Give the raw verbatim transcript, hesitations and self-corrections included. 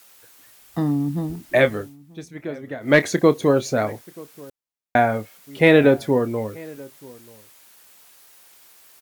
Mm-hmm. Ever. Just because we got Mexico to our south, we have Canada to our north.